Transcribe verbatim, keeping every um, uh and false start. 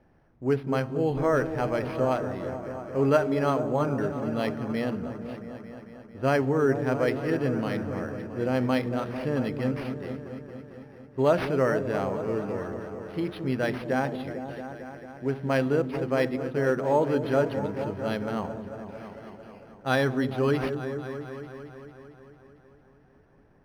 With my whole heart have I sought thee. O let me not wander from thy commandments. Thy word have I hid in mine heart, that I might not sin against thee. Blessed art thou, O Lord. Teach me thy statutes. With my lips have I declared all the judgments of thy mouth. I have rejoiced